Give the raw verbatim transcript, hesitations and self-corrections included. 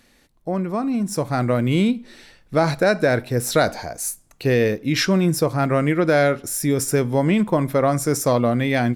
عنوان این سخنرانی وحدت در کثرت هست که ایشون این سخنرانی رو در سی و سومین کنفرانس سالانه